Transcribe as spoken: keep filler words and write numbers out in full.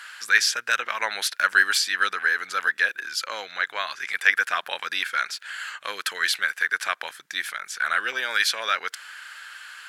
They said that about almost every receiver the Ravens ever get is, oh, Mike Wallace, he can take the top off of defense. Oh, Torrey Smith, take the top off of defense. And I really only saw that with